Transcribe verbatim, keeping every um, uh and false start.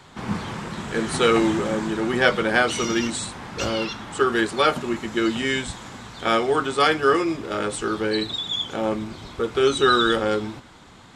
And so, um, you know, we happen to have some of these uh, surveys left that we could go use, uh, or design your own uh, survey. Um, but those are um,